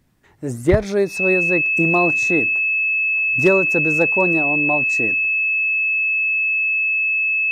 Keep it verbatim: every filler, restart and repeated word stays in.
Сдерживает свой язык и молчит. Делается беззаконие, он молчит.